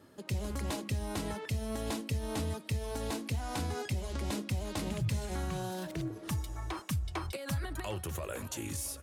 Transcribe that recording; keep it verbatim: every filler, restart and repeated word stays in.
Autofalanges.